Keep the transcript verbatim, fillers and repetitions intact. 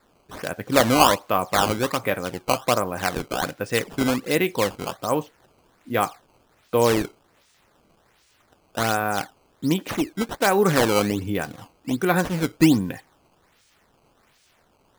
sitä, että kyllä mua ottaa päähän joka kerta, kun Tapparalle hävytään, että se kyllä on erikoislataus, ja toi, ää, miksi, miksi tämä urheilu on niin hienoa, niin kyllähän se on se tunne.